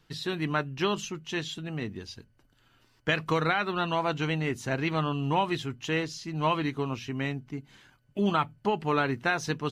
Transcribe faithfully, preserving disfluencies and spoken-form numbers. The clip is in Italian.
di maggior successo di Mediaset. Per Corrado una nuova giovinezza, arrivano nuovi successi, nuovi riconoscimenti, una popolarità se possibile